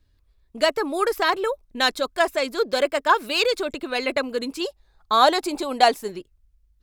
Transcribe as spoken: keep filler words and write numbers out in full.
గత మూడుసార్లు నా చొక్కా సైజు దొరకక వేరే చోటికి వెళ్ళటం గురించి ఆలోచించి ఉండాల్సింది.